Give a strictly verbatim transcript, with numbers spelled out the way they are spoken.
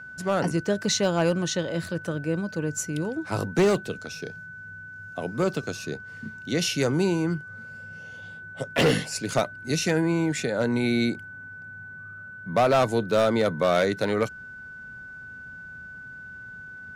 זמן. אז יותר קשה הרעיון מאשר איך לתרגם אותו לציור? הרבה יותר קשה. הרבה יותר קשה. יש ימים, סליחה, יש ימים שאני בא לעבודה מהבית, אני הולך